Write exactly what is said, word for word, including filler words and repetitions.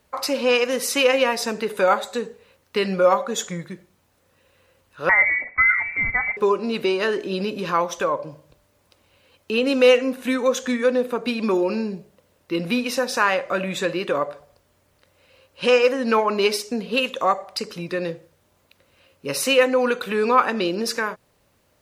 Op til havet ser jeg som det første den mørke skygge. Bunden i vejret inde i havstokken. Indimellem flyver skyerne forbi månen. Den viser sig og lyser lidt op. Havet når næsten helt op til klitterne. Jeg ser nogle klynger af mennesker.